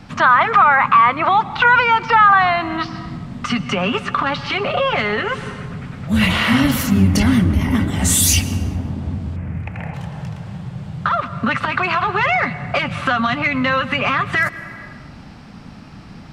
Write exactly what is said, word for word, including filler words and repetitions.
Time for our annual trivia challenge! Today's question is... What have you done, Alice? Oh, looks like we have a winner! It's someone who knows the answer